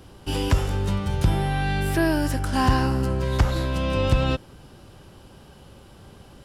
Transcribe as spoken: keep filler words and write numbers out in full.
through the clouds.